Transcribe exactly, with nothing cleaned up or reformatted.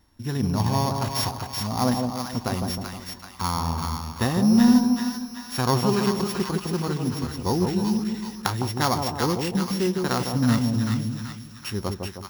Viděli mnoho a co, no ale no tajemství. A ten se rozhodl, že prostě proti tomu režimu se zbouří a získává společnici, která se jmenuje Čivačka.